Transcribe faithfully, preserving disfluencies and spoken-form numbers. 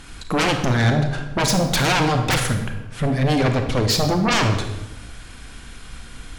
Grantland was entirely different from any other place in the world.